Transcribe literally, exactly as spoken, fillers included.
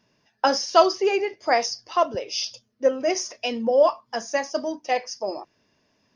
Associated Press published the list in more accessible text form.